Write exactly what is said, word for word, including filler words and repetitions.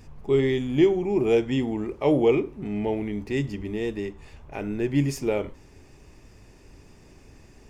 koye lewru rabiul awwal mawninte jibinede annabi l'islam